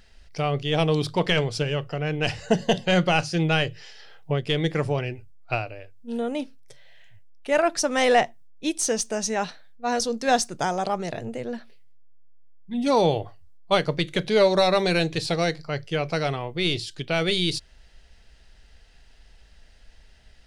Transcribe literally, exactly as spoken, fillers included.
Tämä onkin ihan uusi kokemus, ei olekaan ennen päässyt näin oikein mikrofonin ääreen. No niin. Kerroksä meille itsestäsi ja vähän sun työstä täällä Ramirentillä? No joo, aika pitkä työura Ramirentissa, kaiken kaikkiaan takana on viisikymmentäviisi.